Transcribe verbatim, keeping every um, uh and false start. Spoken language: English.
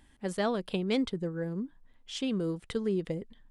As Ella came into the room, she moved to leave it.